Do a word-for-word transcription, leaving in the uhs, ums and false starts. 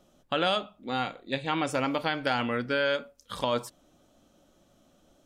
حالا یکی هم مثلا بخوایم در مورد خاطر